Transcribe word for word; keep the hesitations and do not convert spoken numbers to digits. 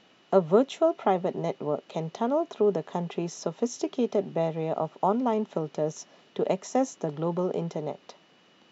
A virtual private network can tunnel through the country's sophisticated barrier of online filters to access the global internet.